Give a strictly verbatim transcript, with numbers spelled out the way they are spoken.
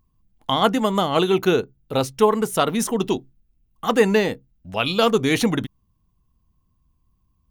ആദ്യം വന്ന ആളുകൾക്ക് റെസ്റ്റോറന്റ് സർവീസ് കൊടുത്തു, അത് എന്നെ വല്ലാതെ ദേഷ്യം പിടിപ്പി